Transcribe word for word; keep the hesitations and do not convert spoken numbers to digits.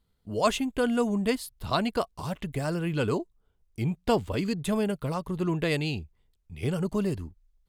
వాషింగ్టన్లో ఉండే స్థానిక ఆర్ట్ గ్యాలరీలలో ఇంత వైవిధ్యమైన కళాకృతలు ఉంటాయని నేను అనుకోలేదు.